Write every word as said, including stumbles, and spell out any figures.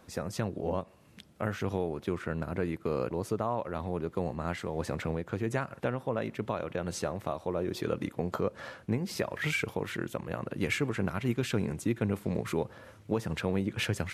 想像我二时候就是拿着一个螺丝刀，然后我就跟我妈说我想成为科学家，但是后来一直抱有这样的想法，后来又学了理工科。您小的时候是怎么样的？也是不是拿着一个摄影机跟着父母说我想成为一个摄像师？